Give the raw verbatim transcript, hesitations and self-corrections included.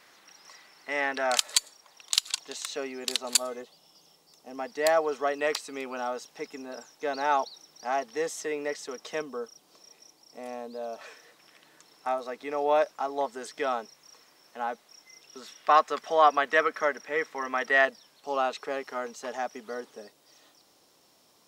And uh, just to show you, it is unloaded. And my dad was right next to me when I was picking the gun out. I had this sitting next to a Kimber. And uh, I was like, you know what? I love this gun. And I was about to pull out my debit card to pay for it. And my dad pulled out his credit card and said, happy birthday.